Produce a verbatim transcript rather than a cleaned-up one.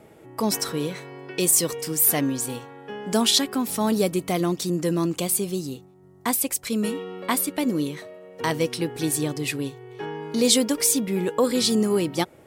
construire et surtout s'amuser. Dans chaque enfant, il y a des talents qui ne demandent qu'à s'éveiller, à s'exprimer, à s'épanouir, avec le plaisir de jouer. Les jeux d'Oxybul originaux et bien